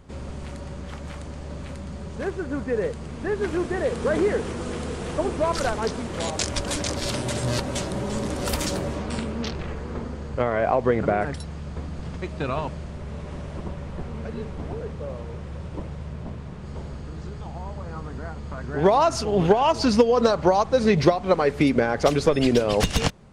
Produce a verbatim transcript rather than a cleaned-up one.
This is who did it. This is who did it. Right here. Don't drop it at my feet, Bob. Alright, I'll bring it back. I picked it up. I just pulled it though. It was in the hallway on the ground. Ross, Ross is the one that brought this and he dropped it at my feet, Max. I'm just letting you know.